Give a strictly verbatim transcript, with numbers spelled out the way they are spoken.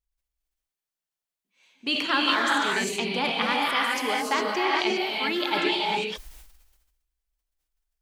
Become our student and get access to effective and free education.